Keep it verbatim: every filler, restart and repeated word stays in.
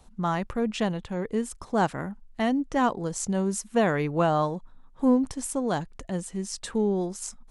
My progenitor is clever, and doubtless knows very well whom to select as his tools.